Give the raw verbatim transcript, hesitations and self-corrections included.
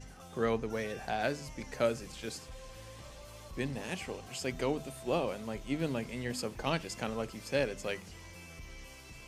grow the way it has is because it's just been natural. Just like go with the flow, and like even like in your subconscious, kind of like you said, it's like